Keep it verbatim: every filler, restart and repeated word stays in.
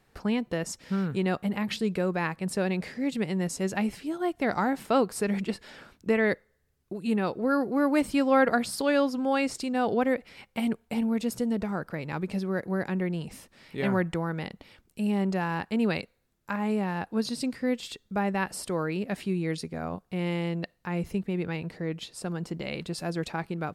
plant this, hmm. you know, and actually go back. And so an encouragement in this is, I feel like there are folks that are just, that are, you know, we're, we're with you, Lord, our soil's moist, you know, what are, and, and we're just in the dark right now because we're, we're underneath yeah. and we're dormant. And, uh, anyway, I, uh, was just encouraged by that story a few years ago. And I think maybe it might encourage someone today, just as we're talking about